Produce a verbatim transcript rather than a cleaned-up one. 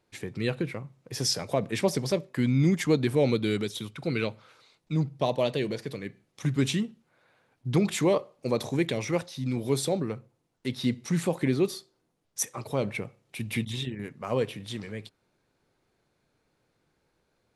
je vais être meilleur que, tu vois. Et ça, c'est incroyable. Et je pense que c'est pour ça que nous, tu vois, des fois, en mode, euh, bah, c'est surtout con, mais genre, nous, par rapport à la taille au basket, on est plus petit. Donc, tu vois, on va trouver qu'un joueur qui nous ressemble et qui est plus fort que les autres, c'est incroyable, tu vois. Tu, tu te dis, euh, bah ouais, tu te dis, mais mec.